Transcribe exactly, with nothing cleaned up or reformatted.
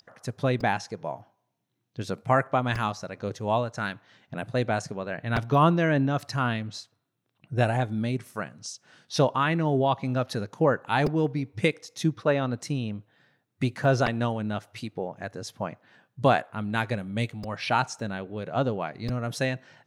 to play basketball. There's a park by my house that I go to all the time, and I play basketball there. And I've gone there enough times that I have made friends. So I know walking up to the court, I will be picked to play on a team because I know enough people at this point. But I'm not going to make more shots than I would otherwise. You know what I'm saying?